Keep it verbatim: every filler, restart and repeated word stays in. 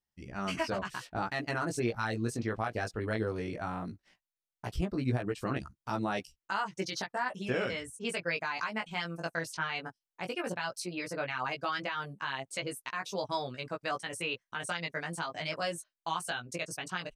Um, so, uh, and, and honestly, I listen to your podcast pretty regularly. Um, I can't believe you had Rich Froning on. I'm like, ah, oh, did you check that? He dude. is, he's a great guy. I met him for the first time. I think it was about two years ago now. I had gone down uh, to his actual home in Cookeville, Tennessee on assignment for Men's Health. And it was awesome to get to spend time with